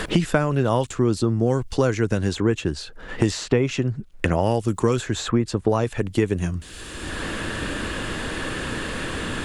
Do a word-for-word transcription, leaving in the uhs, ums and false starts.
He found in altruism more pleasure than his riches, his station in all the grosser sweets of life had given him.